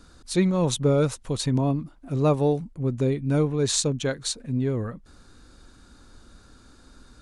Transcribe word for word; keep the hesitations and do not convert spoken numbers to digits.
Seymour's birth put him on a level with the noblest subjects in Europe.